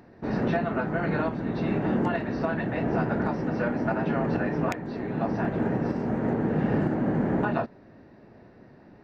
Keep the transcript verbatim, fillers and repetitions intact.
Ladies and gentlemen, a very good afternoon to you. My name is Simon Minns. I'm the customer service manager on today's flight to Los Angeles. I'd like